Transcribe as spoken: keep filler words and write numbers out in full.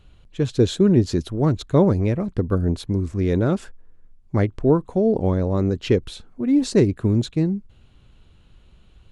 Just as soon as it's once going, it ought to burn smoothly enough. Might pour coal oil on the chips. What do you say, Coonskin?"